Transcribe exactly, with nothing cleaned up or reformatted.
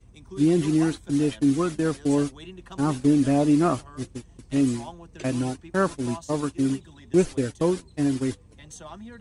The engineer's condition would, therefore, have been bad enough if his companions had not carefully covered him with their coats and waistcoats.